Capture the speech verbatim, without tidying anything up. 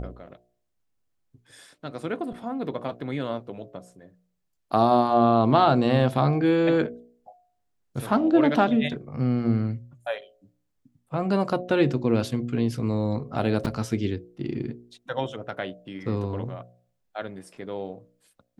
だから、なんかそれこそファングとか買ってもいいよなと思ったんですね。ああ、まあね、ファング、ファングの足りる、うん。はい。ファングのかったるいところはシンプルにその、あれが高すぎるっていう。知ったコストが高いっていうところがあるんですけど、